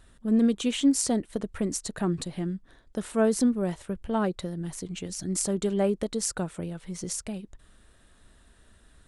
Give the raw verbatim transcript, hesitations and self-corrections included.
When the magician sent for the prince to come to him, the frozen breath replied to the messengers and so delayed the discovery of his escape.